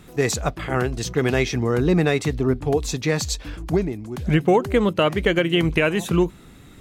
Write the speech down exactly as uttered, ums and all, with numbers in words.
this apparent discrimination were eliminated, the report suggests women would... report के मुताबिक अगर ये इम्तियाजी सलूक